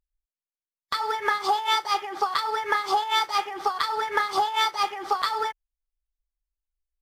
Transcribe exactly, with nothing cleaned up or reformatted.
I whip my hair back and forth. I whip my hair back and forth. I whip my hair back and forth. I whip